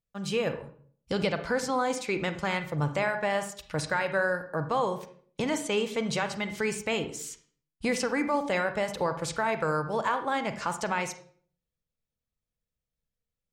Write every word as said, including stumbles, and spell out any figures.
you. You'll get a personalized treatment plan from a therapist, prescriber, or both in a safe and judgment-free space. Your Cerebral therapist or prescriber will outline a customized